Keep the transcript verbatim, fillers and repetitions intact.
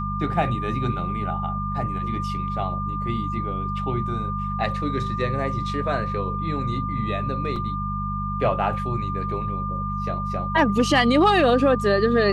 就看你的这个能力了哈，看你的这个情商了。你可以这个抽一顿，哎，抽一个时间跟他一起吃饭的时候，运用你语言的魅力，表达出你的种种的想想法。哎，不是啊，你会有的时候觉得就是